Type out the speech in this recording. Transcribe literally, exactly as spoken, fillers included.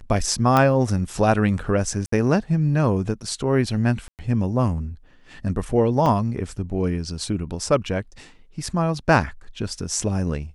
By smiles and flattering caresses, they let him know that the stories are meant for him alone, and before long, if the boy is a suitable subject, he smiles back just as slyly.